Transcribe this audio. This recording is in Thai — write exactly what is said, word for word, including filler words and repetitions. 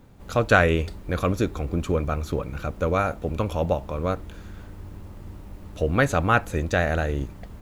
เข้าใจในความรู้สึกของคุณชวนบางส่วนนะครับแต่ว่าผมต้องขอบอกก่อนว่าผมไม่สามารถตัดสินใจอะไร